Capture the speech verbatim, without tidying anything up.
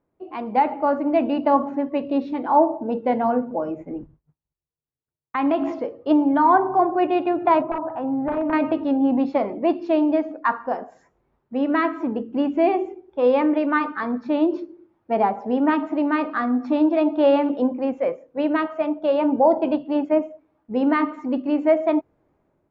and that causing the detoxification of methanol poisoning. And next, in non-competitive type of enzymatic inhibition, which changes occurs? Vmax decreases, Km remain unchanged, whereas Vmax remain unchanged and Km increases. Vmax and Km both decreases, Vmax decreases and